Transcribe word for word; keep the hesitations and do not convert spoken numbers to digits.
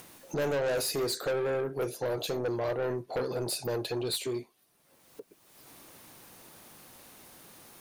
Nonetheless, he is credited with launching the modern Portland cement industry.